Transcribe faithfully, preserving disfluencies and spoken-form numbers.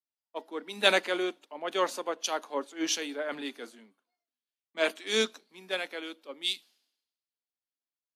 akkor mindenekelőtt a magyar szabadságharc őseire emlékezünk. Mert ők mindenekelőtt a mi